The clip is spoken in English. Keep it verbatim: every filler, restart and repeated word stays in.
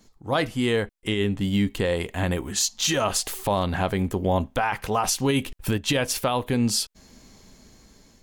right here in the U K, and it was just fun having the one back last week for the Jets Falcons.